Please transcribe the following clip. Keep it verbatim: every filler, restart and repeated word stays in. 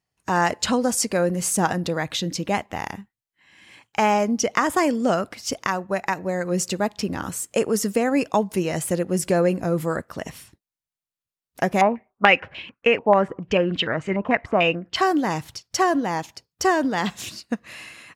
uh, told us to go in this certain direction to get there. And as I looked at where, at where it was directing us, it was very obvious that it was going over a cliff. Okay? Like, it was dangerous. And it kept saying, turn left, turn left, turn left.